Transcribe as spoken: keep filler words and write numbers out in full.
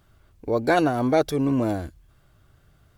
Wɔ Ghana ambato no mu a